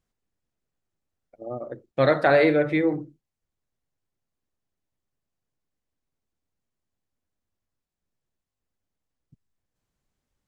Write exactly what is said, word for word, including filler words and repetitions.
آه، اتفرجت على ايه بقى فيهم؟